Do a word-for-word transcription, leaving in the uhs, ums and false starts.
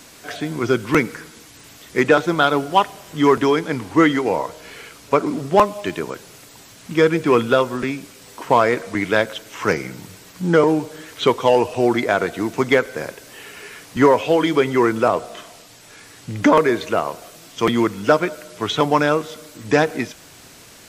with a drink. It doesn't matter what you're doing and where you are, but want to do it. Get into a lovely, quiet, relaxed frame. No so-called holy attitude. Forget that. You're holy when you're in love. God is love. So you would love it for someone else. That is